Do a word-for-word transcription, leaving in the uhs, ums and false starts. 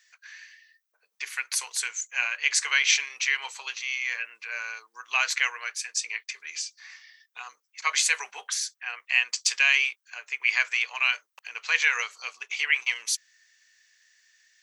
different sorts of uh, excavation, geomorphology, and uh, large-scale remote sensing activities. Um, he's published several books, um, and today I think we have the honour and the pleasure of, of hearing him